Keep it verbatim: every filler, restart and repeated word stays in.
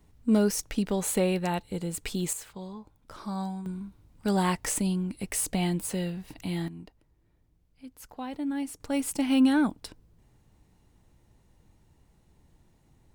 Most people say that it is peaceful, calm, relaxing, expansive, and it's quite a nice place to hang out.